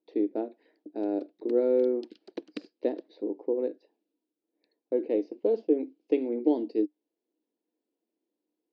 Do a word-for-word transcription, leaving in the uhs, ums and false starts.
too bad. Uh, grow steps, we'll call it. Okay, so first thing, thing we want is